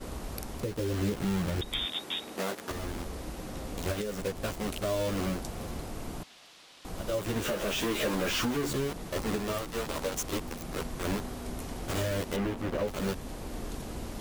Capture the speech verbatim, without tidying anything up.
schlechter Minuten, dann ja, kann man ja eher so der Klassenclown und hatte auf jeden Fall ein paar Schwierigkeiten in der Schule so, auf dem Gymnasium, aber es geht jetzt. Äh, er nimmt mich auch an